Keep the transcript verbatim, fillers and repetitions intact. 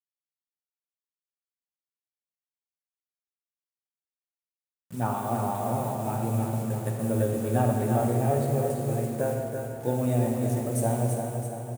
No, no, más bien, más bien, cuando lo eliminaron, eliminaron, eliminaron, eso, eso, ahí está, cómo ya empieza a pasar,